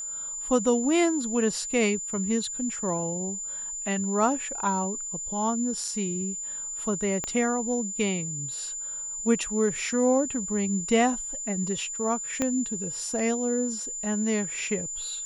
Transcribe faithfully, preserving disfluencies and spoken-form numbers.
for the winds would escape from his control and rush out upon the sea for their terrible games, which were sure to bring death and destruction to the sailors and their ships.